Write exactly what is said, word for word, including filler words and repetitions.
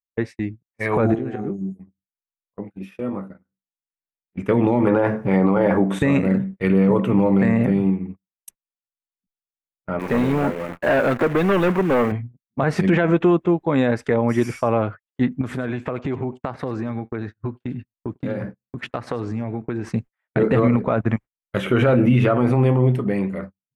Aí sim. Esse É quadrinho, já viu? o. Como que ele chama, cara? Ele tem um nome, né? É, não é Hulk só, Tem, né? Ele é outro nome, ele tem, tem. Ah, não vou tem lembrar um. agora. É, eu também não lembro o nome. Mas se tu Ele... já viu, tu, tu conhece, que é onde ele fala. Que, no final ele fala que o Hulk tá sozinho, alguma coisa assim. Hulk, Hulk, É, Hulk está sozinho, alguma coisa assim. Aí eu, termina o eu quadrinho. acho que eu já li já, mas não lembro muito bem, cara.